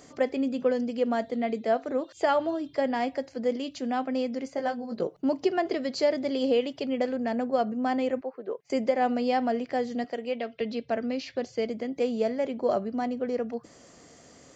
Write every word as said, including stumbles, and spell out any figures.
ಪ್ರತಿನಿಧಿಗಳೊಂದಿಗೆ ಮಾತನಾಡಿದ ಅವರು, ಸಾಮೂಹಿಕ ನಾಯಕತ್ವದಲ್ಲಿ ಚುನಾವಣೆ ಎದುರಿಸಲಾಗುವುದು. ಮುಖ್ಯಮಂತ್ರಿ ವಿಚಾರದಲ್ಲಿ ಹೇಳಿಕೆ ನೀಡಲು ನನಗೂ ಅಭಿಮಾನ ಇರಬಹುದು. ಸಿದ್ದರಾಮಯ್ಯ, ಮಲ್ಲಿಕಾರ್ಜುನ ಖರ್ಗೆ, ಡಾ ಜಿ ಪರಮೇಶ್ವರ್ ಸೇರಿದಂತೆ ಎಲ್ಲರಿಗೂ ಅಭಿಮಾನಿಗಳು ಇರಬಹುದು.